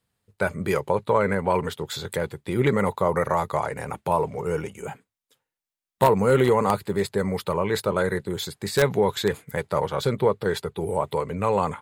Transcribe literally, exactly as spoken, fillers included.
että biopolttoaineen valmistuksessa käytettiin ylimenokauden raaka-aineena palmuöljyä. Palmuöljy on aktivistien mustalla listalla erityisesti sen vuoksi, että osa sen tuottajista tuhoaa toiminnallaan